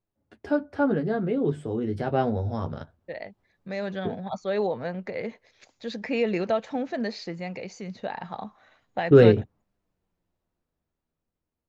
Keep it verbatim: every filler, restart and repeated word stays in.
他他们人家没有所谓的加班文化嘛。对，没有这种对文化，所以我们给就是可以留到充分的时间给兴趣爱好来做。对，